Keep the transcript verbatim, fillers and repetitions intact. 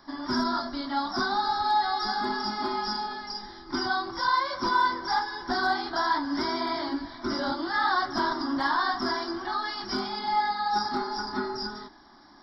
Ở biển đâu ơi, đường cái khoan dẫn tới bàn em, đường lá bằng đá xanh núi biếc.